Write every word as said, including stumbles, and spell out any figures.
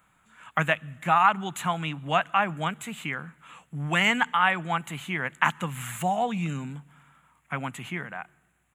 are that God will tell me what I want to hear, when I want to hear it, at the volume I want to hear it at.